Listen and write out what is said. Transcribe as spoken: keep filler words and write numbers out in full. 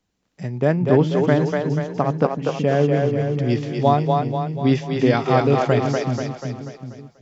And then those friends started sharing with one with their other friends.